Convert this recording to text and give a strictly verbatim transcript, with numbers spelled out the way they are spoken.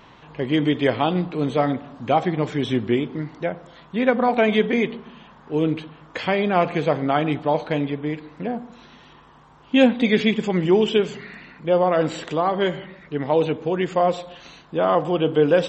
Da geben wir die Hand und sagen, darf ich noch für Sie beten? Ja, jeder braucht ein Gebet. Und keiner hat gesagt, nein, ich brauche kein Gebet. Ja. Hier die Geschichte vom Josef. Der war ein Sklave im Hause Potiphars. Ja, wurde belästigt.